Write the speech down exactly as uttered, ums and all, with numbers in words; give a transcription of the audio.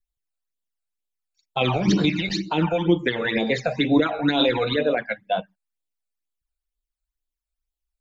Alguns crítics han volgut veure en aquesta figura una al·legoria de la caritat.